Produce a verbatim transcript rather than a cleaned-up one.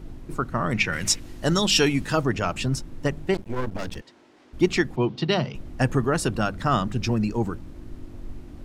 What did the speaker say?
for car insurance, and they'll show you coverage options that fit your budget. Get your quote today at Progressive dot com to join the over